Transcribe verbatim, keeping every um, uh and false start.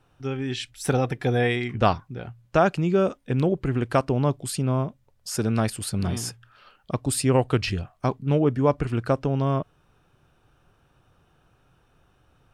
да видиш средата къде е. И... Да. да. Тая книга е много привлекателна, ако си на седемнайсет-осемнайсет. Mm. Ако си рокаджия. А много е била привлекателна